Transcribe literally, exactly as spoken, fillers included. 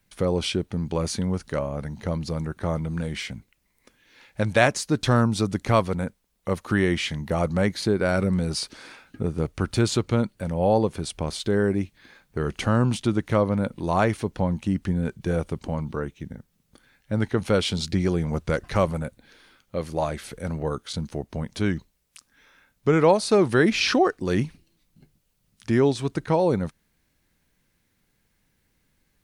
fellowship and blessing with God and comes under condemnation. And that's the terms of the covenant of creation. God makes it. Adam is the participant and all of his posterity. There are terms to the covenant, life upon keeping it, death upon breaking it. And the confession's dealing with that covenant of life and works in four point two. But it also very shortly deals with the calling of